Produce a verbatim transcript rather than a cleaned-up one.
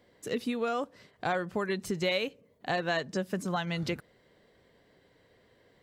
if you will, uh, reported today uh, that defensive lineman Jake